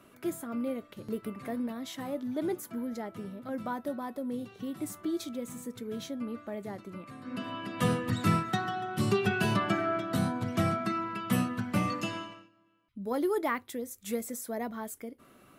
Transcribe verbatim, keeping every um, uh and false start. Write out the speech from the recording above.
के सामने रखे। लेकिन कंगना शायद लिमिट्स भूल जाती हैं और बातों बातों में हेट स्पीच जैसी सिचुएशन में पड़ जाती हैं। बॉलीवुड एक्ट्रेस जैसे स्वरा भास्कर,